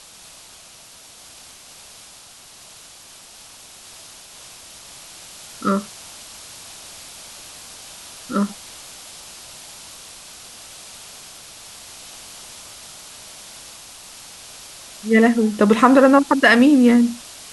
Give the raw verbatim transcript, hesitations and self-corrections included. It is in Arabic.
آه. آه. يا لهوي، طب الحمد لله ان هو حد امين يعني.